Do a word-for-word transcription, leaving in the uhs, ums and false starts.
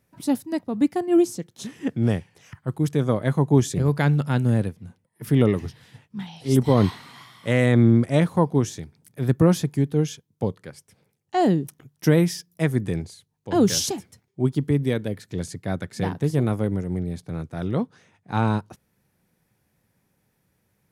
Σε αυτήν την εκπομπή κάνει research. Ναι. Ακούστε εδώ, έχω ακούσει. Εγώ κάνω άνω έρευνα. Φιλόλογος. Μάλιστα. Λοιπόν, ε, έχω ακούσει The Prosecutors Podcast. Oh. Trace Evidence Podcast. Oh, shit. Wikipedia, εντάξει, κλασικά τα ξέρετε, για να δω ημερομηνίες στο ένα τ' άλλο. Uh,